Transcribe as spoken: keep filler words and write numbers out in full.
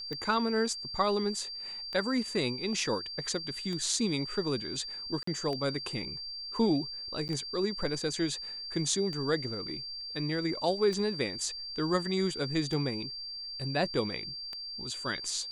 The commoners, the parliaments, everything, in short, except a few seeming privileges, were controlled by the king, who, like his early predecessors, consumed regularly, and nearly always in advance, the revenues of his domain, and that domain was France.